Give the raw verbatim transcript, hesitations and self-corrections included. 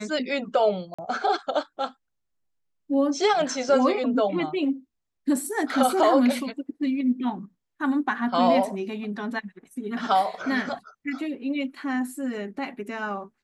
是运动吗？我象棋算是我也不运动吗？确定，可是可是他们说这个是运动，他们把它归类成好，一个运动在马来西亚。好，那它就因为它是带比较